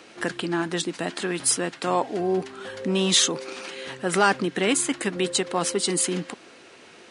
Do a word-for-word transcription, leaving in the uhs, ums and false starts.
Karki Nadeždi Petrović, sve to u Nišu. Zlatni presek biće posvećen svim